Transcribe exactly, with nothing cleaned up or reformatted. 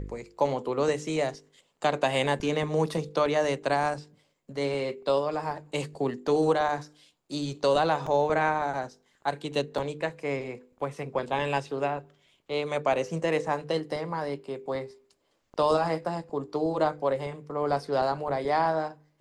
pues como tú lo decías, Cartagena tiene mucha historia detrás de todas las esculturas y todas las obras arquitectónicas que pues se encuentran en la ciudad. Eh, me parece interesante el tema de que pues todas estas esculturas, por ejemplo, la ciudad amurallada,